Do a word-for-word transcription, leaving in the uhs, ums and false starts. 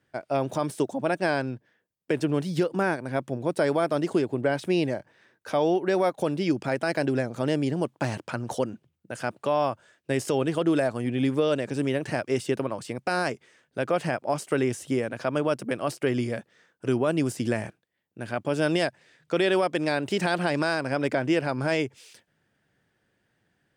เอ่อความสุขของพนักงานเป็นจำนวนที่เยอะมากนะครับผมเข้าใจว่าตอนที่คุยกับคุณแรชมี่เนี่ยเขาเรียกว่าคนที่อยู่ภายใต้การดูแลของเขาเนี่ยมีทั้งหมด แปดพัน คนนะครับก็ในโซนที่เขาดูแลของ Unilever เนี่ยก็จะมีทั้งแถบเอเชียตะวันออกเฉียงใต้แล้วก็แถบออสเตรเลียนะครับไม่ว่าจะเป็นออสเตรเลียหรือว่านิวซีแลนด์นะครับเพราะฉะนั้นเนี่ยก็เรียกได้ว่าเป็นงานที่ท้าทายมากนะครับในการที่จะทำให้